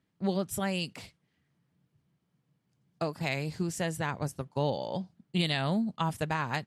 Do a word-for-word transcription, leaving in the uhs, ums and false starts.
Well, it's like, okay, who says that was the goal, you know, off the bat?